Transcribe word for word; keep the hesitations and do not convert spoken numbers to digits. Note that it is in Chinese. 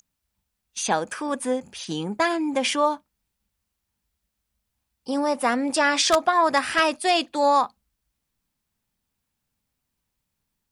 小兔子平淡地说：因为咱们家受报的害最多。